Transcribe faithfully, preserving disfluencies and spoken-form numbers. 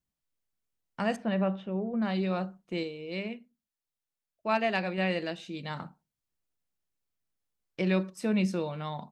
Adesso ne faccio una io a te. Qual è la capitale della Cina? E le opzioni sono